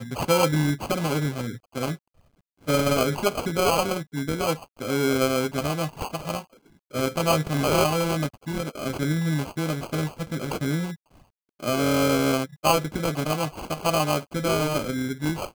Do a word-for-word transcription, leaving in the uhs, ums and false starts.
بتزود المجتمع وغير ذلك. تمام. فالشخص ده عمل في البلد جرامة في الصحراء. طبعا كان معاه علماء كتير أكاديميين كتير بيشتغلوا بشكل أكاديمي. بعد كده جرامة في الصحراء. بعد كده الجيش